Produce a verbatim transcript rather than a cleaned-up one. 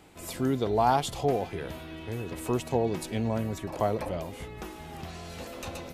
through the last hole here. Okay, the first hole that's in line with your pilot valve.